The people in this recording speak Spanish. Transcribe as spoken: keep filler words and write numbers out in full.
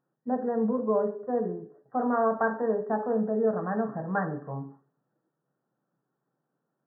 Mecklemburgo-Strelitz formaba parte del Sacro Imperio Romano Germánico.